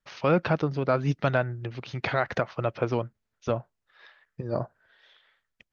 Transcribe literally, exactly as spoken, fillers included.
Erfolg hat und so, da sieht man dann den wirklichen Charakter von der Person. So, ja.